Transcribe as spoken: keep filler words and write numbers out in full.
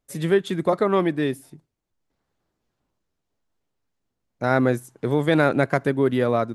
Se divertido. Qual que é o nome desse? Ah, mas eu vou ver na, na categoria lá do